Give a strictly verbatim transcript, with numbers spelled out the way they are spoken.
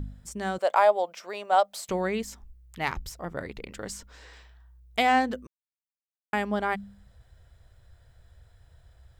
know that I will dream up stories. Naps are very dangerous. And when I